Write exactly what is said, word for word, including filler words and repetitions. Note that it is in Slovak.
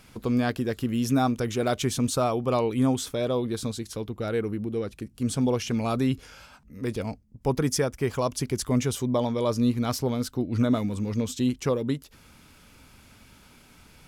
potom nejaký taký význam, takže radšej som sa ubral inou sférou, kde som si chcel tú kariéru vybudovať, kým som bol ešte mladý. Viete, no, po tridsiatke chlapci, keď skončia s futbalom, veľa z nich na Slovensku už nemajú moc možností, čo robiť.